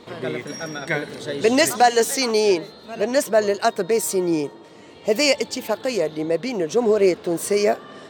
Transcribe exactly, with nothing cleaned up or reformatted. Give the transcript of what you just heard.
بالنسبة للصينيين، بالنسبة للأطباء الصينيين، هذه اتفاقية اللي ما بين الجمهورية التونسية